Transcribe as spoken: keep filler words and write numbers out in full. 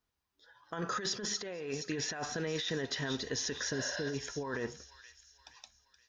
On Christmas Day, the assassination attempt is successfully thwarted.